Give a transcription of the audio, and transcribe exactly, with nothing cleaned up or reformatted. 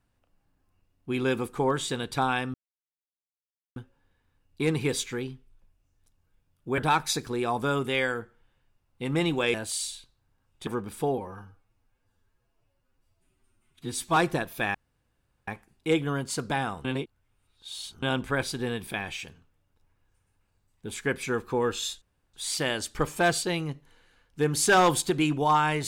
We live, of course, in a time in history where, paradoxically, although there in many ways never before, despite that fact, ignorance abounds in an unprecedented fashion. The scripture, of course, says, professing themselves to be wise